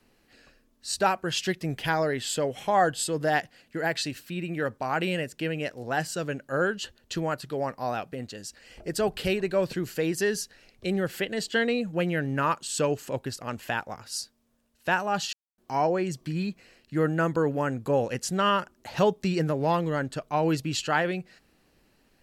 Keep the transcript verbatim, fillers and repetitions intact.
Stop restricting calories so hard so that you're actually feeding your body and it's giving it less of an urge to want to go on all-out binges. It's okay to go through phases in your fitness journey when you're not so focused on fat loss. Fat loss should always be your number one goal. It's not healthy in the long run to always be striving